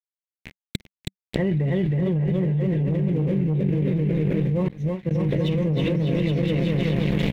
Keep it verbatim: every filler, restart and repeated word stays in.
Albert,